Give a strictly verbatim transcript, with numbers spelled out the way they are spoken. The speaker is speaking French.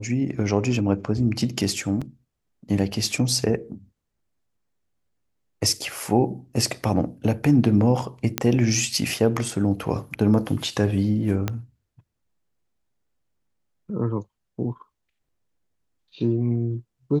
Aujourd'hui, aujourd'hui, j'aimerais te poser une petite question. Et la question, c'est, est-ce qu'il faut, est-ce que, pardon, la peine de mort est-elle justifiable selon toi? Donne-moi ton petit avis. euh. Alors, ouf, c'est une bonne